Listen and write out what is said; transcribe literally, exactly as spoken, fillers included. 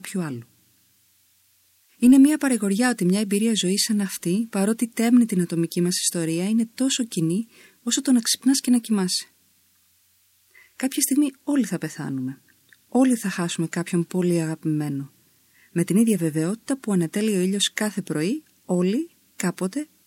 κάποιου άλλου. Είναι μια παρηγοριά ότι μια εμπειρία ζωής σαν αυτή, παρότι τέμνει την ατομική μας ιστορία, είναι τόσο κοινή όσο το να ξυπνάς και να κοιμάσαι. Κάποια στιγμή όλοι θα πεθάνουμε. Όλοι θα χάσουμε κάποιον πολύ αγαπημένο. Με την ίδια βεβαιότητα που ανατέλει ο ήλιος κάθε πρωί, όλοι, κάποτε,